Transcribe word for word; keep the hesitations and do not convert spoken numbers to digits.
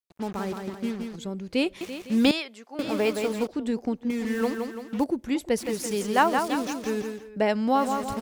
On parler de contenu, vous vous en doutez, mais du coup on va être sur beaucoup de contenu long, beaucoup plus, parce que c'est là aussi où je peux, bah, moi, vous